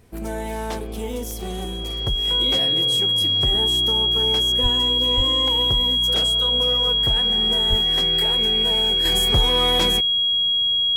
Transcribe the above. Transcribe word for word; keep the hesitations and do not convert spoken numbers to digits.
На яркий свет я лечу к тебе, чтобы сгореть. То, что было каменное, каменное, снова раз...